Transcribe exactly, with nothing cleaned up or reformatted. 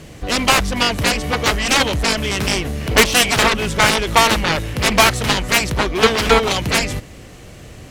Inbox him on Facebook, or if you know a family in need, make sure you get a hold of this guy, either call him or inbox him on Facebook, Lou and Lou on Facebook.